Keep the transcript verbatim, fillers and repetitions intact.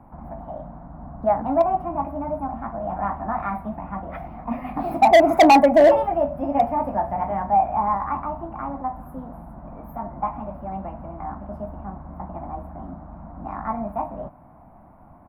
for Kate. Yeah. And whether it turns out, because we know there's no happily ever after. I'm not asking for happy ever after. Maybe just a month or two. Maybe if it's, you know, tragic love story, I don't know. But uh, I, I think I would love to see some that kind of feeling breakthrough now, because she has become something of a nice queen now, out of necessity.